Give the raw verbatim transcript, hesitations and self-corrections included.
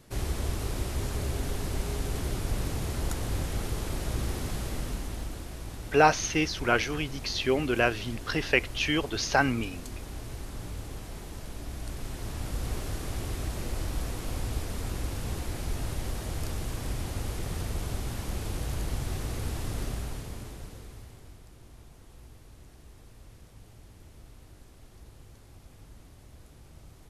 Placé sous la juridiction de la ville-préfecture de Sanming.